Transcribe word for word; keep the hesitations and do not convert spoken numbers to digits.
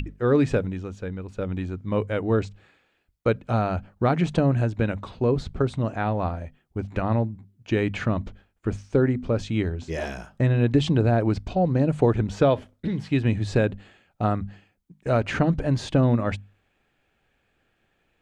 early seventies, let's say, middle seventies at, mo- at worst. But uh, Roger Stone has been a close personal ally with Donald J. Trump for thirty plus years. Yeah. And in addition to that, it was Paul Manafort himself, excuse me, who said, um, uh, Trump and Stone are